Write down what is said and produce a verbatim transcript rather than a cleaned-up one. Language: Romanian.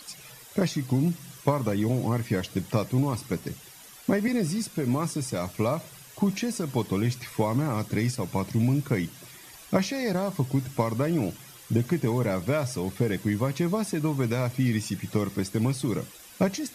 Ca și cum Pardaion ar fi așteptat un oaspete. Mai bine zis, pe masă se afla cu ce să potolești foamea a trei sau patru mâncăi. Așa era făcut Pardaion. De câte ori avea să ofere cuiva ceva, se dovedea a fi risipitor peste măsură. Acest